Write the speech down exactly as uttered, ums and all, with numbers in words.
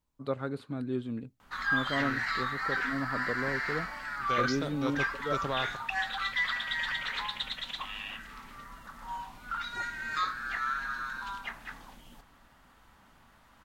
احضر حاجه اسمها اليوزملي. انا فعلا كنت بفكر ان انا احضر لها وكده. ده است... ده فاليوزملي تب- ده كده. تبع